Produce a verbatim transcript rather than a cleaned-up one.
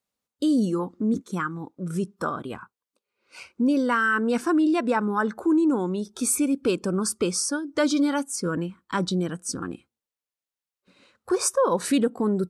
Io mi chiamo Vittoria. Nella mia famiglia abbiamo alcuni nomi che si ripetono spesso da generazione a generazione. Questo filo conduttore